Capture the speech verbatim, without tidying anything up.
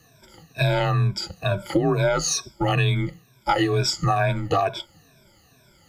and uh, four S running i O S nine point